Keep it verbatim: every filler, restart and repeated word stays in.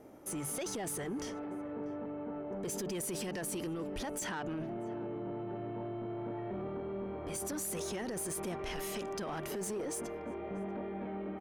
Sie sicher sind? Bist du dir sicher, dass sie genug Platz haben? Bist du sicher, dass es der perfekte Ort für sie ist?